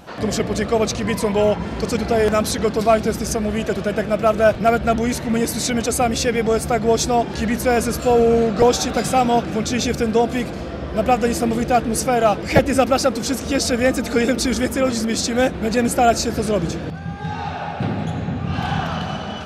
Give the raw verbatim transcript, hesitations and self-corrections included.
Tu muszę podziękować kibicom, bo to, co tutaj nam przygotowali, to jest niesamowite. Tutaj tak naprawdę nawet na boisku my nie słyszymy czasami siebie, bo jest tak głośno. Kibice zespołu gości tak samo włączyli się w ten doping. Naprawdę niesamowita atmosfera. Chętnie zapraszam tu wszystkich jeszcze więcej, tylko nie wiem, czy już więcej ludzi zmieścimy. Będziemy starać się to zrobić.